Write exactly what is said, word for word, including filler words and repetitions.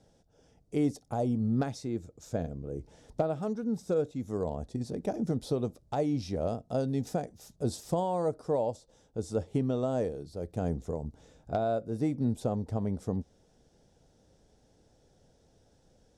is a massive family. About one hundred thirty varieties. They came from sort of Asia, and in fact as far across as the Himalayas they came from. Uh, there's even some coming from